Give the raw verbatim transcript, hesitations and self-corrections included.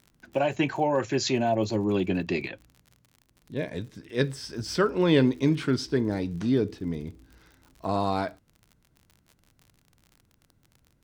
but I think horror aficionados are really going to dig it. Yeah, it's, it's it's certainly an interesting idea to me. Uh,